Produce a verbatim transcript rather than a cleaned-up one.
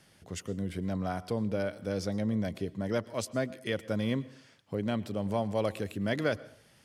okoskodni, úgyhogy nem látom, de, de ez engem mindenképp meglep. Azt megérteném, hogy nem tudom, van valaki, aki megvett